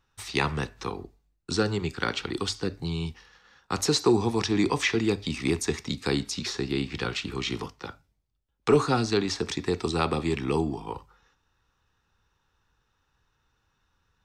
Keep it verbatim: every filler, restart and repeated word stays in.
Fiametou. Za nimi kráčeli ostatní a cestou hovořili o všelijakých věcech týkajících se jejich dalšího života. Procházeli se při této zábavě dlouho.